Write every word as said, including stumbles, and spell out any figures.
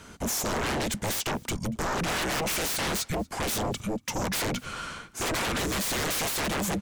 before having to be stopped at the border and officers, imprisoned and tortured. Then only the fear, she said, of